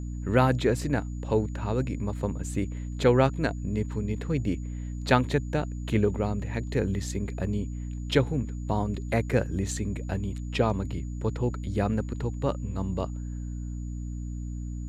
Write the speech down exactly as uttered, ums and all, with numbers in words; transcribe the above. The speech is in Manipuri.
ꯔꯥꯖ꯭ꯌ ꯑꯁꯤꯅ ꯐꯧ ꯊꯥꯕꯒꯤ ꯃꯐꯝ ꯑꯁꯤ ꯆꯥꯎꯔꯥꯛꯅ ꯅꯤꯐꯨ ꯅꯤꯊꯣꯏꯗꯤ ꯆꯥꯡꯆꯠꯇ ꯀꯤꯂꯣꯒ꯭ꯔꯥꯝ ꯍꯦꯛꯇꯔ ꯂꯤꯁꯤꯡ ꯑꯅꯤ ꯆꯍꯨꯝ ꯄꯥꯎꯟꯗ ꯑꯦꯀꯔ ꯂꯤꯁꯤꯡ ꯑꯅꯤ ꯆꯥꯝꯃꯒꯤ ꯄꯣꯠꯊꯣꯛ ꯌꯥꯝꯅ ꯄꯨꯊꯣꯛꯄ ꯉꯝꯕ